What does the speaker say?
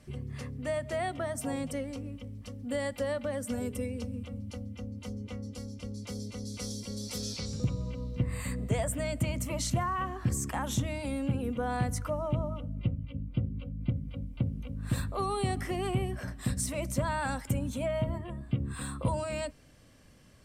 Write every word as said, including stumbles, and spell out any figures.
де тебе знайти, де тебе знайти, де знайти твій шлях, скажи, мій батько, у яких світах ти є, у яких